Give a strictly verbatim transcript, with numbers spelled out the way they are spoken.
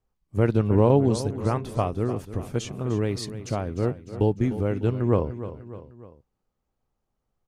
Verdon Rowe was the grandfather of professional racing driver Bobby Verdon Rowe.